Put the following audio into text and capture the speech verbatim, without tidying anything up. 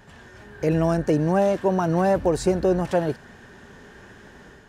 El noventa y nueve coma nueve por ciento de nuestra energía